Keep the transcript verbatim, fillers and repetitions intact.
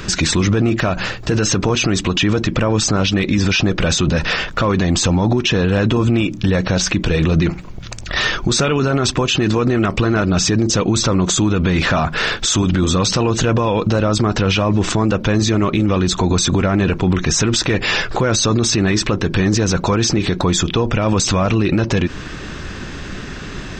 službenika, te da se počnu isplaćivati pravosnažne izvršne presude, kao i da im se omoguće redovni ljekarski pregledi. U Sarajevu danas počne dvodnevna plenarna sjednica Ustavnog suda B i H. Sud bi uz ostalo trebao da razmatra žalbu Fonda penziono-invalidskog osiguranja Republike Srpske, koja se odnosi na isplate penzija za korisnike koji su to pravo ostvarili na teritoriju